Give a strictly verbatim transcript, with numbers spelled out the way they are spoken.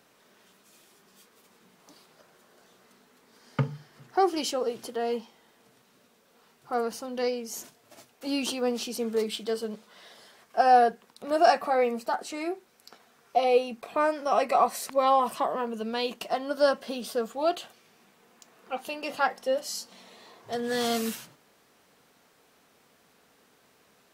Hopefully she'll eat today. However, some days, usually when she's in blue, she doesn't. Uh, another aquarium statue. A plant that I got off Swell, I can't remember the make. Another piece of wood. A finger cactus. And then